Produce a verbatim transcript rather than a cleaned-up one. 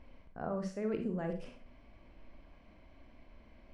Oh, say what you like.